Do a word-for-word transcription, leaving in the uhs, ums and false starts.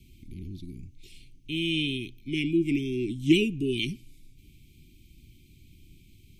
That was a good one. Uh, man, moving on. Yo Boy.